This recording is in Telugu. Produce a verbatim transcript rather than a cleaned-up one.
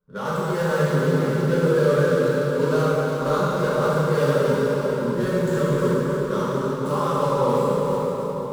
రాజకీయ నాయకులు ఎన్నికల్లో నిలబడేందుకు కూడా ప్రాంతీయ రాజకీయాలను ఉపయోగించినప్పుడు నాకు చాలా కోపం వస్తుంది.